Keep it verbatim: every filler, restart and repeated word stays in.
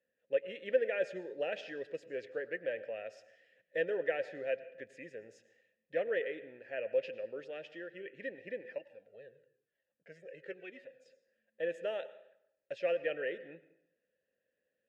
Like, e even the guys who last year was supposed to be this great big man class, and there were guys who had good seasons. DeAndre Ayton had a bunch of numbers last year. He, he, didn't, he didn't help them win because he couldn't play defense. And it's not a shot at DeAndre Ayton.